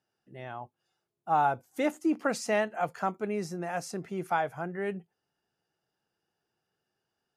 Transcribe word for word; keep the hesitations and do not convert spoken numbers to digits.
now. Uh, fifty percent of companies in the S and P five hundred